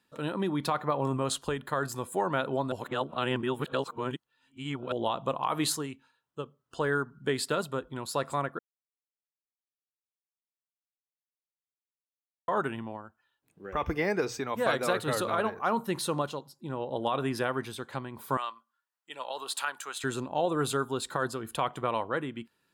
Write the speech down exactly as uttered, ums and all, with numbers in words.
I mean, we talk about one of the most played cards in the format, one that a lot, but obviously the player base does, but, you know, Cyclonic card anymore. Right. Propagandas, you know, yeah, exactly. So I don't, I don't think so much, you know, a lot of these averages are coming from, you know, all those time twisters and all the reserve list cards that we've talked about already.